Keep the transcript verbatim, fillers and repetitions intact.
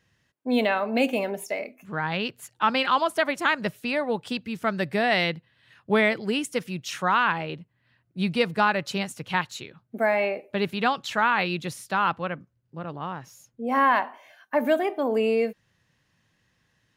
you know, making a mistake. Right. I mean, almost every time the fear will keep you from the good, where at least if you tried, you give God a chance to catch you. Right. But if you don't try, you just stop. What a, what a loss. Yeah. I really believe